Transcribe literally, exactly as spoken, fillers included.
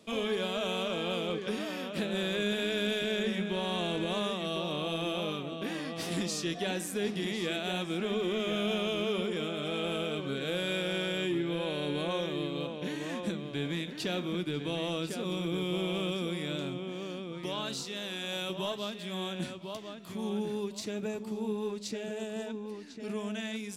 ای بابا شکستگی ابرویم، ای بابا ببین کبود بازویم. باشه بابا جان کوچه به کوچه رونه